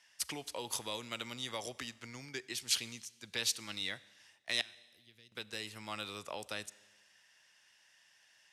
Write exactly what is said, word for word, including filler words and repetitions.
Het klopt ook gewoon, maar de manier waarop hij het benoemde is misschien niet de beste manier. En ja, je weet bij deze mannen dat het altijd